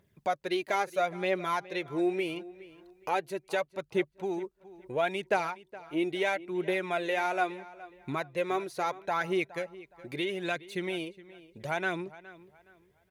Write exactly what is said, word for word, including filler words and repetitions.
पत्रिकासभमे मातृभूमि, Azhchappathippu, Vanita, India today Malayalam, Madhyamam साप्ताहिक, गृहलक्ष्मी, धनम,